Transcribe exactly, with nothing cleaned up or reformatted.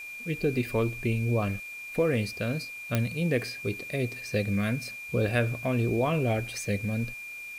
with the default being one. For instance, an index with eight segments will have only one large segment,